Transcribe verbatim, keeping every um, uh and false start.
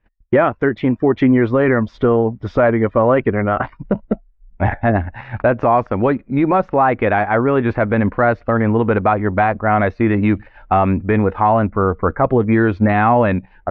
yeah, thirteen, fourteen years later, I'm still deciding if I like it or not. That's awesome. Well, you must like it. I, I really just have been impressed learning a little bit about your background. I see that you've um, been with Holland for, for a couple of years now and